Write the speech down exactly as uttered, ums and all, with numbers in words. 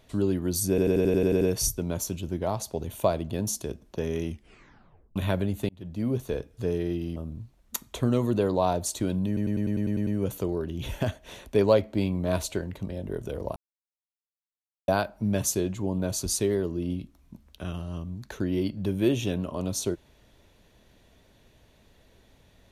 really resist the message of the gospel. They fight against it. They don't have anything to do with it. They um, turn over their lives to a new, new authority. They like being master and commander of their life. That message will necessarily um, create division on a certain